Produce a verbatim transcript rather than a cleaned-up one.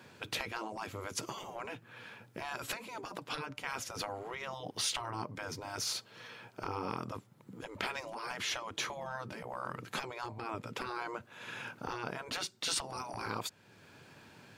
take on a life of its own. And thinking about the podcast as a real startup business, uh, the impending live show tour they were coming up on at the time, uh, and just, just a lot of laughs.